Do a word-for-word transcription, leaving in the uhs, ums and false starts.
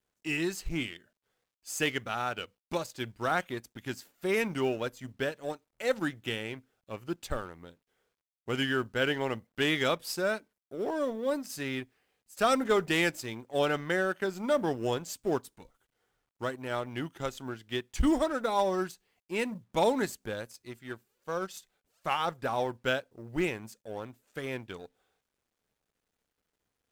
is here. Say goodbye to busted brackets because FanDuel lets you bet on every game of the tournament. Whether you're betting on a big upset or a one seed, it's time to go dancing on America's number one sportsbook. Right now, new customers get two hundred dollars in bonus bets if your first five dollar bet wins on FanDuel.